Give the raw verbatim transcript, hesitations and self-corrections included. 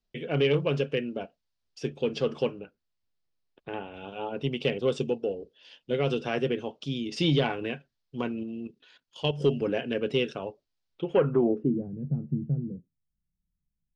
อเมริกันฟุตบอลจะเป็นแบบศึกคนชนคนนะอ่าที่มีแข่งทั่วซูเปอร์โบว์แล้วก็สุดท้ายจะเป็นฮอกกี้สี่อย่างเนี้ยมันครอบคลุมหมดแล้วในประเทศเขาทุกคนดูสี่อย่างเนี้ยตามซีซั่นเลย